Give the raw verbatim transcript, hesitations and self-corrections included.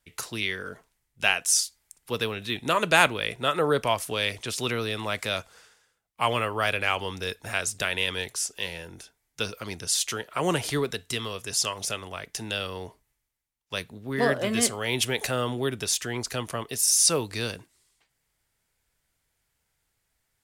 clear that's what they want to do. Not in a bad way, not in a rip-off way, just literally in like a, I want to write an album that has dynamics and the, I mean, the string. I want to hear what the demo of this song sounded like to know, like, where well, did this it, arrangement come? Where did the strings come from? It's so good.